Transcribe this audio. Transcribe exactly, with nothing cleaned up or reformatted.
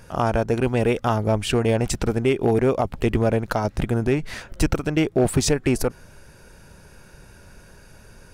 ആരാധകരും ഏറെ ആകാംക്ഷയോടെയാണ് ചിത്രത്തിൻ്റെ ഓരോ അപ്ഡേറ്റും അറിയാൻ കാത്തിരിക്കുന്നത്. ചിത്രത്തിൻ്റെ ഒഫീഷ്യൽ ടീസർ